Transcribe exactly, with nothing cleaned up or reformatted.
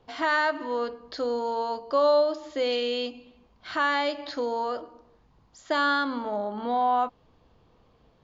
have to go say hi to some more